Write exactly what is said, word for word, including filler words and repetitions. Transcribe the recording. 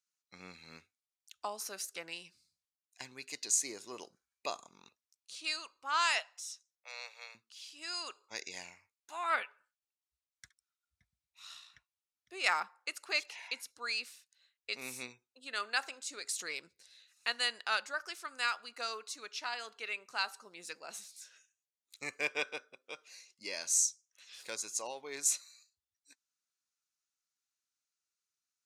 Mm-hmm. Also skinny. And we get to see his little bum. Cute butt. Mm-hmm. Cute. But yeah. Butt. But yeah, it's quick. It's brief. It's, mm-hmm. you know, nothing too extreme. And then uh, directly from that, we go to a child getting classical music lessons. Yes. Because it's always...